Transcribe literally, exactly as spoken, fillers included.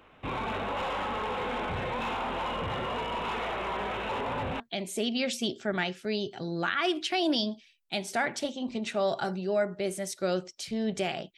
And save your seat for my free live training and start taking control of your business growth today.